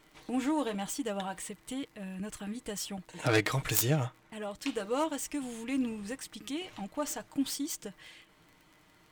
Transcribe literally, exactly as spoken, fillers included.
Bonjour et merci d'avoir accepté euh, notre invitation. Avec grand plaisir. Alors tout d'abord, est-ce que vous voulez nous expliquer en quoi ça consiste